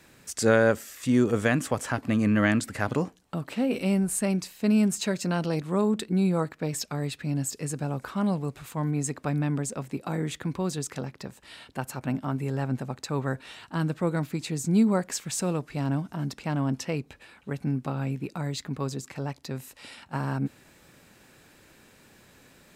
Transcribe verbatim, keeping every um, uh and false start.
Just a few events, what's happening in and around the capital. OK, in Saint Finian's Church in Adelaide Road, New York-based Irish pianist Isabel O'Connell will perform music by members of the Irish Composers Collective. That's happening on the eleventh of October. And the programme features new works for solo piano and piano on tape written by the Irish Composers Collective. Um,